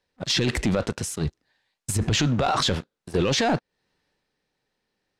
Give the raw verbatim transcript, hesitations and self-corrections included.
של כתיבת התסריט. זה פשוט בא, עכשיו, זה לא שאת